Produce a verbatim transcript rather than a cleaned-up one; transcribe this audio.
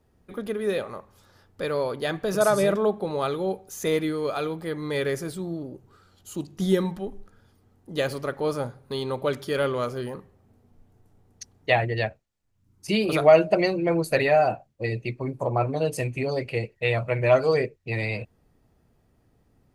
cualquier video, ¿no? Pero ya empezar a verlo como algo serio, algo que merece su, su tiempo, ya es otra cosa. Y no cualquiera lo hace bien. Ya, ya, ya. Sí, O sea, igual también me gustaría, eh, tipo, informarme en el sentido de que eh, aprender algo de,